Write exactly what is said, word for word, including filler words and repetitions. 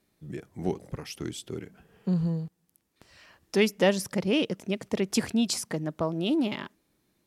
Вот про что история. Угу. То есть даже скорее это некоторое техническое наполнение,